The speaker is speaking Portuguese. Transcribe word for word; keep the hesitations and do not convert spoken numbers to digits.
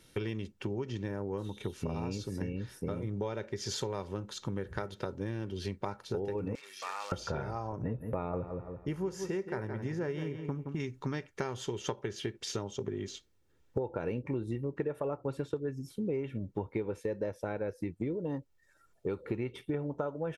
plenitude, né? Eu amo o que eu faço, sim, né? Sim, sim. Embora que esses solavancos que o mercado tá dando, os impactos Pô, da tecnologia social, nem né? fala. E você, cara, me diz aí, como, que, como é que tá a sua, sua percepção sobre isso? Pô, cara, inclusive eu queria falar com você sobre isso mesmo, porque você é dessa área civil, né? Eu queria te perguntar algumas